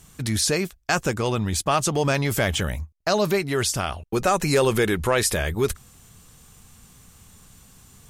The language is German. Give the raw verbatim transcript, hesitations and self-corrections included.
do safe, ethical, and responsible manufacturing. Elevate your style without the elevated price tag with